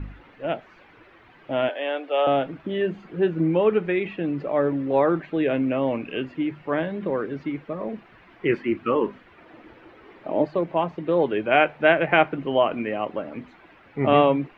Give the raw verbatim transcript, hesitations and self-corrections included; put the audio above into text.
Yes. Uh, and uh, his, his motivations are largely unknown. Is he friend or is he foe? Is he both? Also a possibility. That, that happens a lot in the Outlands. Mm-hmm. Um,